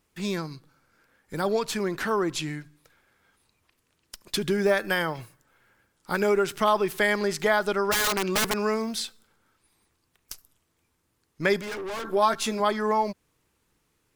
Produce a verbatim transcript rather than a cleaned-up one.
him. And I want to encourage you to do that now. I know there's probably families gathered around in living rooms, maybe at work watching while you're on